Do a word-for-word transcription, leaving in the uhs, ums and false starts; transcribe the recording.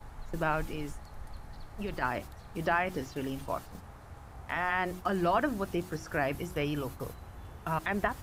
about is your diet. Your diet is really important. And a lot of what they prescribe is very local. Uh, and that's